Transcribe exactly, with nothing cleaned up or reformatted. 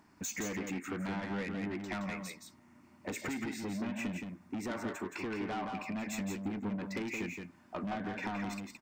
a strategy for Niagara and Erie counties. As previously mentioned, these efforts were carried out in connection with the implementation of Niagara County's